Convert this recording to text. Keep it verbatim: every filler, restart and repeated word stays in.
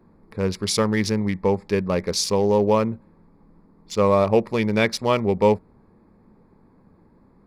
because for some reason we both did like a solo one. So uh, hopefully in the next one we'll both